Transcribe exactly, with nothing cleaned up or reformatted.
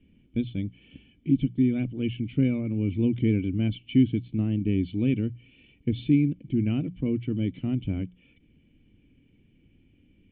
missing. He took the Appalachian Trail and was located in Massachusetts nine days later. If seen, do not approach or make contact.